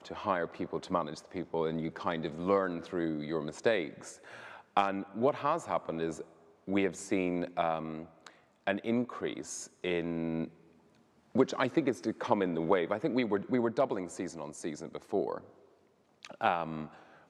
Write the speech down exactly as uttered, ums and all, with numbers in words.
to hire people, to manage the people, and you kind of learn through your mistakes. And what has happened is we have seen um, an increase in, which I think is to come in the wave. I think we were, we were doubling season on season before. Um,